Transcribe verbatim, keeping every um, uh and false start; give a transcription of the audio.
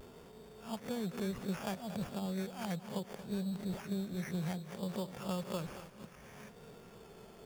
After the suicide of the story, I spoke to him to see if he had photos of us.